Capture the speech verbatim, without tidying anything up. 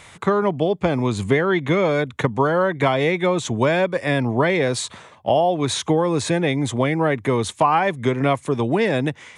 Cardinal bullpen was very good. Cabrera, Gallegos, Webb, and Reyes all with scoreless innings. Wainwright goes five, good enough for the win.